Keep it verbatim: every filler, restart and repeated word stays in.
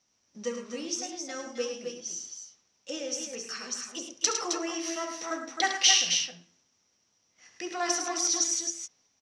The reason no babies is because it took away from production. People are supposed to